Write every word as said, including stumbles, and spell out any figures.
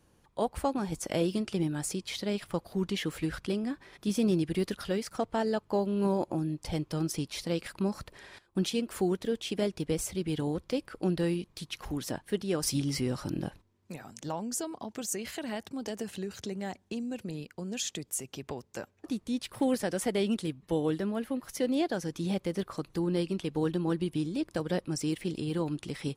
Angefangen hat es eigentlich mit einem Sitzstreich von kurdischen Flüchtlingen. Die sind in die Brüderkreuzkapelle gegangen und haben dann einen Sitzstreik gemacht. Und sie haben gefordert, sie wollen die bessere Beratung und auch Deutschkurse für die Asylsuchenden. Ja, und langsam aber sicher hat man den Flüchtlingen immer mehr Unterstützung geboten. Die Deutschkurse, das hat eigentlich bald einmal funktioniert. Also die hat der Kanton eigentlich bald einmal bewilligt, aber da hat man sehr viele ehrenamtliche